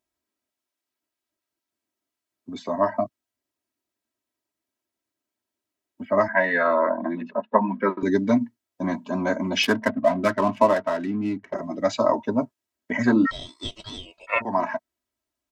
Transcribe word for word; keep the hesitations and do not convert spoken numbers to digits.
بصراحة بصراحة هي يعني أفكار ممتازة جدًا، إن إن إن الشركة تبقى عندها كمان فرع تعليمي كمدرسة أو كده، بحيث ال يتدربوا مع ح